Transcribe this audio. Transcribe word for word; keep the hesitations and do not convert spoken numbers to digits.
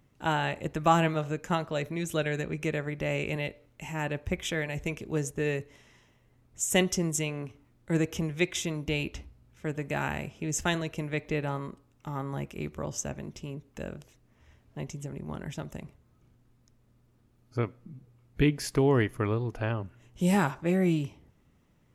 uh, at the bottom of the Conch Life newsletter that we get every day, and it had a picture, and I think it was the sentencing or the conviction date for the guy. He was finally convicted on on like April seventeenth of nineteen seventy-one or something. It's a big story for a little town. Yeah, very,